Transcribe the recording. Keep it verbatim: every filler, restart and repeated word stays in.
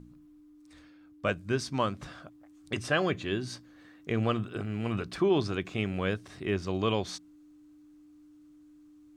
But this month, it's sandwiches, and one of the, and one of the tools that it came with is a little